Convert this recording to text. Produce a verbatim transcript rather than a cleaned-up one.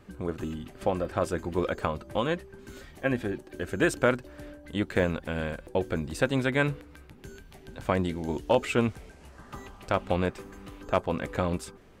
with the phone that has a Google account on it. And if it, if it is paired, you can uh, open the settings again, find the Google option, tap on it, tap on accounts,